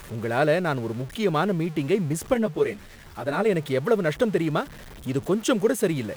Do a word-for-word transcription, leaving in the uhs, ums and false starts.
உங்களால நான் ஒரு முக்கியமான மீட்டிங்கை மிஸ் பண்ணப் போறேன், அதனால எனக்கு எவ்வளவு நஷ்டம் தெரியுமா? இது கொஞ்சம் கூட சரியில்ல.